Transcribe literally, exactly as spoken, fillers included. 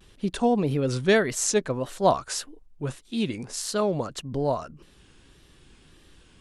He told me he was very sick of a flux with eating so much blood.